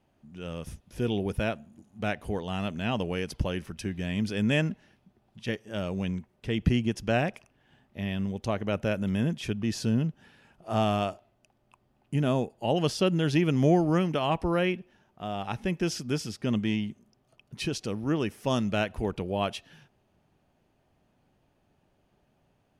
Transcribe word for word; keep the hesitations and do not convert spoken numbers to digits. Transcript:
uh, fiddle with that backcourt lineup now, the way it's played for two games. And then J, uh, when K P gets back, and we'll talk about that in a minute, should be soon, uh, you know, all of a sudden there's even more room to operate. Uh, I think this this is going to be just a really fun backcourt to watch.